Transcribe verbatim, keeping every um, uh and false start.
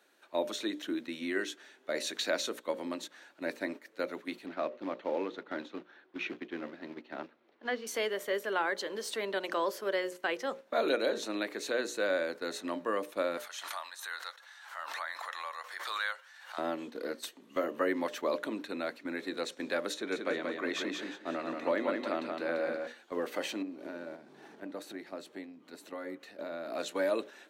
obviously through the years by successive governments, and I think that if we can help them at all as a council, we should be doing everything we can. And as you say, this is a large industry in Donegal, so it is vital. Well, it is, and like it says, uh, there's a number of uh, fishing families there that are employing quite a lot of people there, and it's very, very much welcomed in a community that's been devastated by immigration, by immigration and unemployment, and, and uh, our fishing uh, industry has been destroyed uh, as well.